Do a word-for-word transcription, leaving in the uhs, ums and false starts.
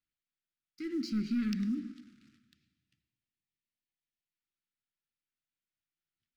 Didn't you hear him?